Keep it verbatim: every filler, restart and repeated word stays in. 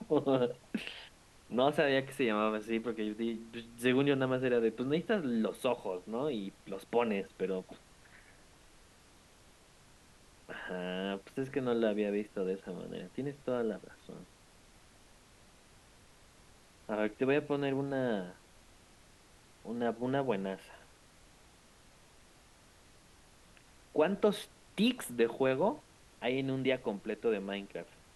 No sabía que se llamaba así porque yo di- pues, según yo nada más era de, pues necesitas los ojos, ¿no? Y los pones, pero, pues, ajá, pues es que no lo había visto de esa manera. Tienes toda la razón. A ver, te voy a poner una, una, una buenaza. ¿Cuántos tics de juego hay en un día completo de Minecraft?